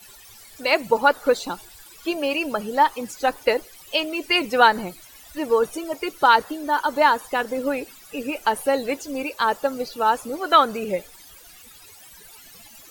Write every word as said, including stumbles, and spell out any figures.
ਮੈਂ ਬਹੁਤ ਖੁਸ਼ ਹਾਂ ਕਿ ਮੇਰੀ ਮਹਿਲਾ ਇੰਸਟ੍ਰਕਟਰ ਇੰਨੀ ਧੀਰਜਵਾਨ ਹੈ। ਰਿਵਰਸਿੰਗ ਅਤੇ ਪਾਰਕਿੰਗ ਦਾ ਅਭਿਆਸ ਕਰਦੇ ਹੋਏ ਇਹ ਅਸਲ ਵਿੱਚ ਮੇਰੇ ਆਤਮ ਵਿਸ਼ਵਾਸ ਨੂੰ ਵਧਾਉਂਦੀ ਹੈ।